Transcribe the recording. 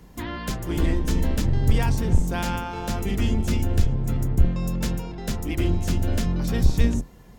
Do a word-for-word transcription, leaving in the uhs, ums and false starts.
Winenti, Piashesa, Bibinti, Bibinti, Ashes.